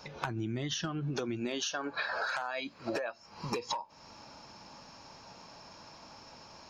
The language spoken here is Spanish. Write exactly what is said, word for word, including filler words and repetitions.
Animation Domination High Def Default